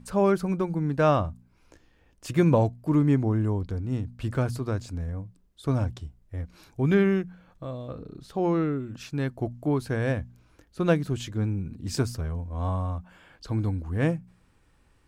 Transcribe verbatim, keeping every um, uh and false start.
서울 성동구입니다. 지금 먹구름이 몰려오더니 비가 쏟아지네요. 소나기. 예. 오늘 어, 서울 시내 곳곳에 소나기 소식은 있었어요. 아, 성동구에